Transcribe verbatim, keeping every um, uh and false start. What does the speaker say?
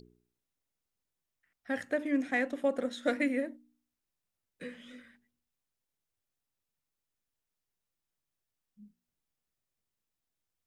هختفي من حياته فترة شوية.